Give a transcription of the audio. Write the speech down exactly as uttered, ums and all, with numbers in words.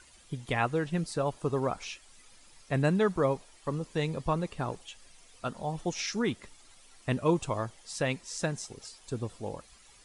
he gathered himself for the rush, and then there broke from the thing upon the couch an awful shriek, and Otar sank senseless to the floor.